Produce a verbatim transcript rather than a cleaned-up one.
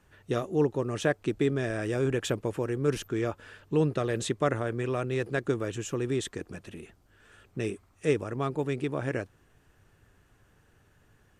ja ulkona on säkki pimeää ja yhdeksän poforin myrsky ja lunta lensi parhaimmillaan niin, että näkyväisyys oli viisikymmentä metriä. Niin ei varmaan kovin kiva herätä.